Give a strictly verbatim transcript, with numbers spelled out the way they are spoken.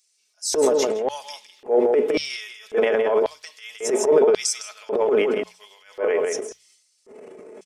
Insomma, ci muove competire, ottenere nuove competenze come previsto dall'accordo politico con il governo Renzi.